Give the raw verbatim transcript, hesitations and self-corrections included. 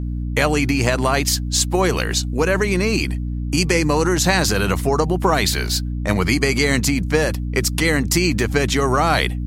L E D headlights, spoilers, whatever you need. eBay Motors has it at affordable prices. And with eBay Guaranteed Fit, it's guaranteed to fit your ride.